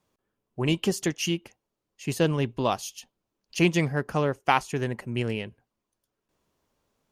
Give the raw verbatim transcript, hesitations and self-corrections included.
When he kissed her cheek, she suddenly blushed, changing her color faster than a chameleon.